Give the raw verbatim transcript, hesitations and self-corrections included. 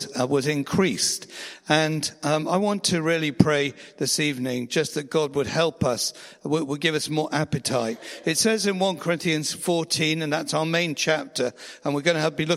uh, was increased. And um, I want to really pray this evening just that God would help us, would, would give us more appetite. It says in First Corinthians fourteen, and that's our main chapter, and we're going to have, be looking